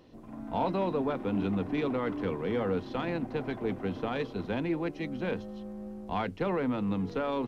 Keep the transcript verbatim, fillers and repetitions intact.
Although the weapons in the field artillery are as scientifically precise as any which exists, artillerymen themselves